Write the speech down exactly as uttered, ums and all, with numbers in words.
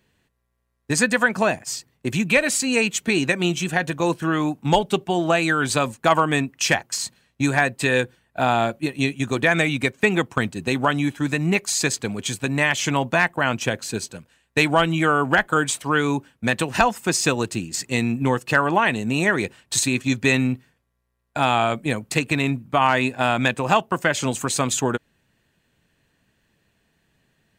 This is a different class. If you get a C H P, that means you've had to go through multiple layers of government checks. You had to, uh, you, you go down there, you get fingerprinted. They run you through the N I C S system, which is the National Background Check System. They run your records through mental health facilities in North Carolina, in the area, to see if you've been, uh, you know, taken in by uh, mental health professionals for some sort of